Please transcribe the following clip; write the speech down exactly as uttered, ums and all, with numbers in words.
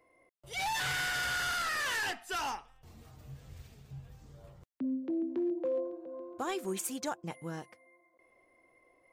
by voicey dot network.